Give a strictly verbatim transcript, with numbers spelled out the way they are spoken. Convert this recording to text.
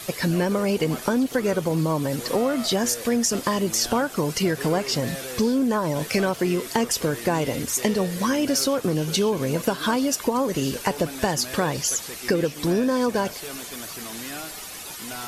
that commemorate an unforgettable moment or just bring some added sparkle to your collection, Blue Nile can offer you expert guidance and a wide assortment of jewelry of the highest quality at the best price. Go to Blue Nile dot com.